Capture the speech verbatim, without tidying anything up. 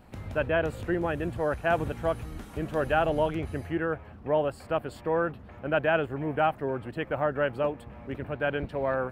That data is streamlined into our cab of the truck, into our data logging computer where all this stuff is stored, and that data is removed afterwards. We take the hard drives out, we can put that into our